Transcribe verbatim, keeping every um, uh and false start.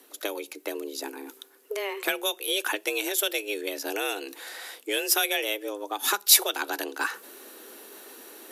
되고 있기 때문이잖아요. 네. 결국 이 갈등이 해소되기 위해서는 윤석열 예비 후보가 확 치고 나가든가